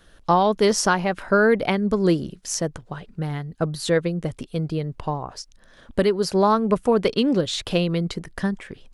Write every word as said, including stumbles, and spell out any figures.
"All this I have heard and believe," said the white man, observing that the Indian paused. "But it was long before the English came into the country.